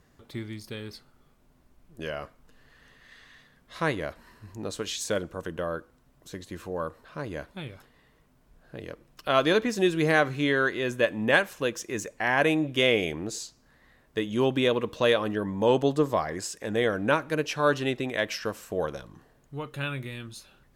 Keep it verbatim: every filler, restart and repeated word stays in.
to these days. Yeah. Hiya. That's what she said in Perfect Dark sixty-four. Hiya. Hiya. Hiya. Uh, the other piece of news we have here is that Netflix is adding games that you'll be able to play on your mobile device, and they are not going to charge anything extra for them. What kind of games?